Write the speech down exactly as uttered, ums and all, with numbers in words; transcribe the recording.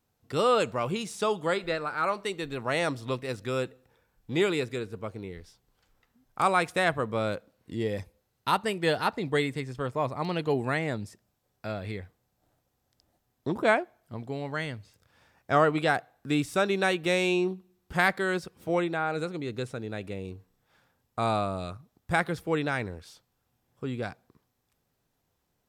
Good, bro. He's so great that like I don't think that the Rams looked as good, nearly as good as the Buccaneers. I like Stafford, but yeah, I think the I think Brady takes his first loss. I'm gonna go Rams uh, here. Okay, I'm going Rams. All right, we got the Sunday night game, Packers, 49ers. That's gonna be a good Sunday night game. Uh, Packers, 49ers. Who you got?